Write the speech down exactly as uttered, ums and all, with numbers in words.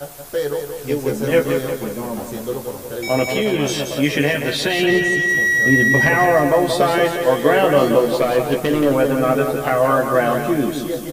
It was never. On a fuse, you should have the same either power on both sides or ground on both sides, depending on whether or not it's a power or ground fuse.